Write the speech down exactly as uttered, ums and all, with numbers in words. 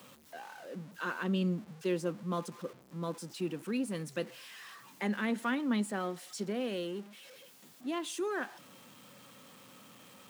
uh, I mean, there's a multiple multitude of reasons, but, and I find myself today, yeah, sure.